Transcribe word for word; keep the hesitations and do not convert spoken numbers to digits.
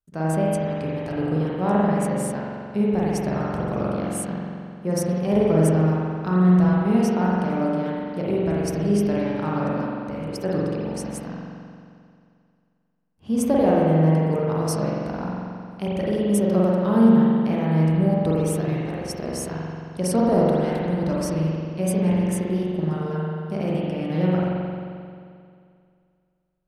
tuhatseitsemänkymmentälukujen varhaisessa ympäristöantropologiassa, joskin erikoisala ammentaa myös arkeologian ja ympäristöhistorian aloilla tehdystä tutkimuksesta. Historiallinen näkökulma osoittaa, että ihmiset ovat aina eläneet muuttuvissa ympäristöissä ja sopeutuneet muutoksiin esimerkiksi liikkumalla ja elinkeinoja varten.